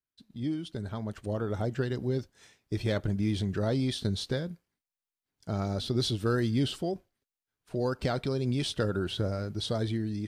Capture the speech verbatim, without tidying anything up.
used and how much water to hydrate it with if you happen to be using dry yeast instead. Uh, so this is very useful for calculating yeast starters, uh, the size of your yeast